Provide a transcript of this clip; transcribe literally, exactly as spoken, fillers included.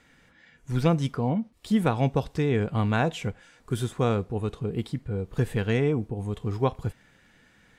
vous indiquant qui va remporter un match, que ce soit pour votre équipe préférée ou pour votre joueur préféré.